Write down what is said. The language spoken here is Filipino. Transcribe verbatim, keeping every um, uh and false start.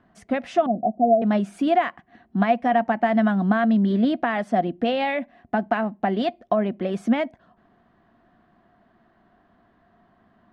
description o kaya may sira, may karapatan namang mamimili para sa repair, pagpapalit o replacement